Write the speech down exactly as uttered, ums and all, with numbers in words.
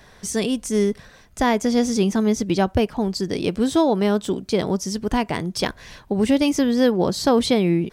是一直在这些事情上面是比较被控制的，也不是说我没有主见，我只是不太敢讲。我不确定是不是我受限于